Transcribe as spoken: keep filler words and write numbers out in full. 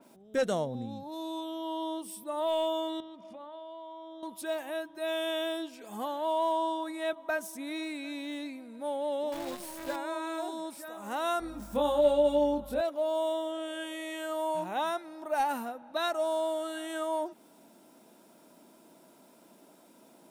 بدانید. دژهای بسی مستست، هم فاتق هم رهبر